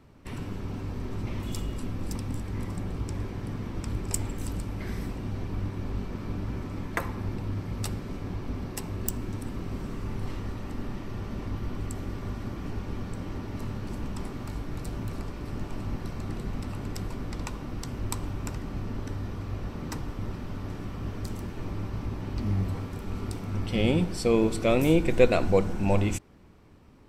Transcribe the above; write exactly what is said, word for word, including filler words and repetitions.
Okay, so sekarang ni kita nak modify